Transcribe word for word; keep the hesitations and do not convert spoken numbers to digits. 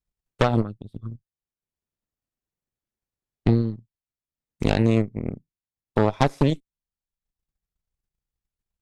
فاهمك بصراحة. إمم. يعني هو حسّي